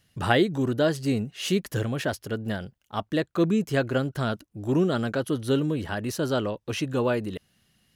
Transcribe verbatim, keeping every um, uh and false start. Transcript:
भाई गुरदासजीन शीख धर्मशास्त्रज्ञान, आपल्या 'कबीत' ह्या ग्रंथांत गुरू नानकाचो जल्म ह्या दिसा जालो अशी गवाय दिल्या.